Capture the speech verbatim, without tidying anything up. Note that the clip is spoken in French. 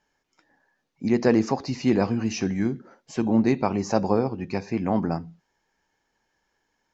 Il est allé fortifier la rue Richelieu, secondé par les sabreurs du café Lemblin.